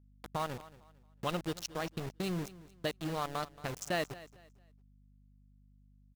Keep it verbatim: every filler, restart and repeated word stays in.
economy. One of the striking things that Elon Musk has said